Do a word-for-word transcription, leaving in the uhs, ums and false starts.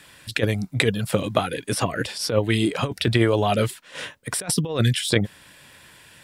getting good info about it is hard. So we hope to do a lot of accessible and interesting